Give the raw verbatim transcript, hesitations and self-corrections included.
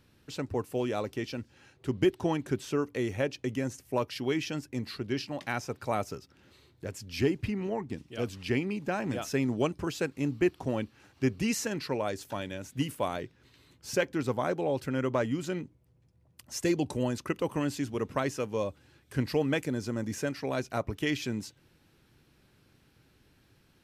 percent portfolio allocation to Bitcoin could serve a hedge against fluctuations in traditional asset classes. That's J P Morgan. Yep. That's Jamie Dimon yep. saying one percent in Bitcoin. The decentralized finance, DeFi, sector is a viable alternative by using stable coins, cryptocurrencies with a price of a control mechanism and decentralized applications.